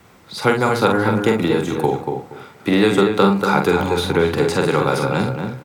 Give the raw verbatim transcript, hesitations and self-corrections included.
설명서를 함께 빌려주고 빌려줬던 가든 호수를 되찾으러 가서는